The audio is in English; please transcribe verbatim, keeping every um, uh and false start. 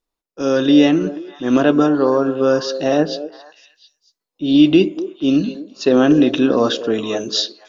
Early and memorable role was as Edith in "Seven Little Australians".